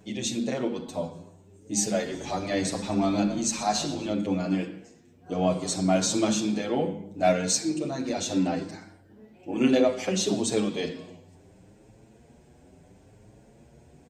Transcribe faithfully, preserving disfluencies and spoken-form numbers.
이르신 때로부터 이스라엘이 광야에서 방황한 이 사십오 년 동안을 여호와께서 말씀하신 대로 나를 생존하게 하셨나이다. 오늘 내가 팔십오 세로 돼